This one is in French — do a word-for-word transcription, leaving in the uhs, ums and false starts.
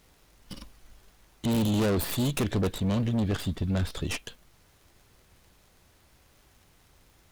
Et il y a aussi quelques bâtiments de l'université de Maastricht.